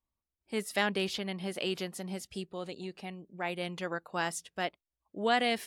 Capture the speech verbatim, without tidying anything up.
his foundation and his agents and his people that you can write in to request. But what if